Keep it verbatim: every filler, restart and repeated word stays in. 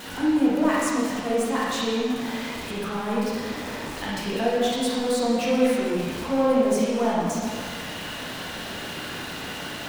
Only a blacksmith plays that tune, he cried, and he urged his horse on joyfully, calling as he went.